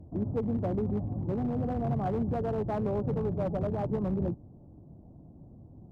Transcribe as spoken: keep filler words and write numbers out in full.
बीस के दिन पहले थी, लेकिन मैंने मैंने मालूम किया अगर एक आध लोगों से तो पता चला कि आज ये मंजिल